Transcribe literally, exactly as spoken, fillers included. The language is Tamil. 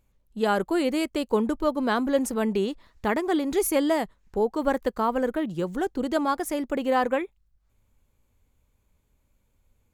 யாருக்கோ இதயத்தை கொண்டு போகும் ஆம்புலன்ஸ் வண்டி தடங்கலின்றி செல்ல போக்குவரத்து காவலர்கள் எவ்ளோ துரிதமாக செயல்படுகிறார்கள்